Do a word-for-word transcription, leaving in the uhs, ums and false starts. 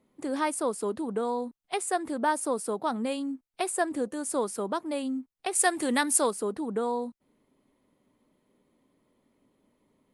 Thứ hai xổ số Thủ Đô, Epsom thứ ba xổ số Quảng Ninh, Epsom thứ tư xổ số Bắc Ninh, Epsom thứ năm xổ số Thủ Đô.